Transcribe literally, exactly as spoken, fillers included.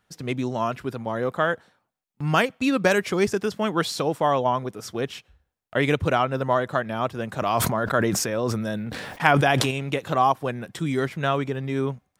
to maybe launch with a Mario Kart might be a better choice at this point. We're so far along with the Switch. Are you going to put out another Mario Kart now to then cut off Mario Kart eight sales and then have that game get cut off when two years from now we get a new